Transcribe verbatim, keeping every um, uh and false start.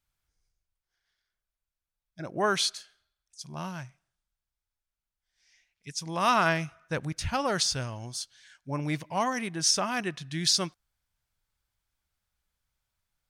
And at worst, it's a lie. It's a lie that we tell ourselves when we've already decided to do something